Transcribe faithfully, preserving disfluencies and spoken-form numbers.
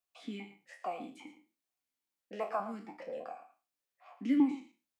Кит стоите. Для кого эта книга? Для мужчин.